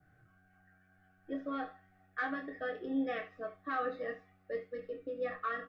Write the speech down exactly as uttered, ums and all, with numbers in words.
Use for alphabetical index of parishes with Wikipedia articles.